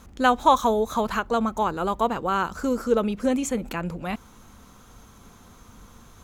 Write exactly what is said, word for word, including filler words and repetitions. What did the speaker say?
แล้วพอเขาเขาทักเรามาก่อนแล้วเราก็แบบว่าคือคือเรามีเพื่อนที่สนิทกันถูกไหม